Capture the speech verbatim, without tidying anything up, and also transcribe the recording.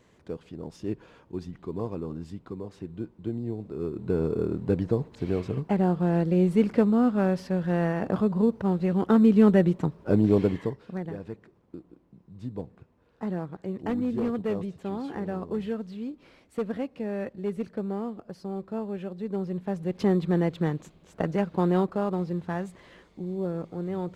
financiers aux îles Comores. Alors les îles Comores, c'est deux millions d'habitants, c'est bien ça? Alors euh, les îles Comores euh, seraient, regroupent environ un million d'habitants. Un million d'habitants, voilà. Et avec euh, dix banques. Alors, un million d'habitants. Alors aujourd'hui, c'est vrai que les îles Comores sont encore aujourd'hui dans une phase de change management, c'est-à-dire qu'on est encore dans une phase où euh, on est en